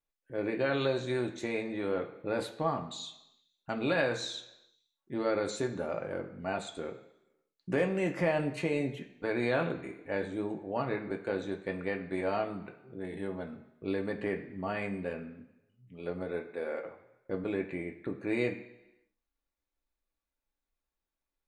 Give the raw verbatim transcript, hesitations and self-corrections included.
regardless you change your response. Unless you are a Siddha, a master, then you can change the reality as you want it, because you can get beyond the human limited mind and limited uh, ability to create